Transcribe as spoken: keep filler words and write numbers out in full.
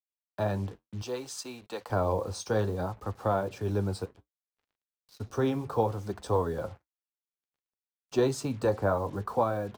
and J C Decal Australia Proprietary Limited. Supreme Court of Victoria. J C Decal required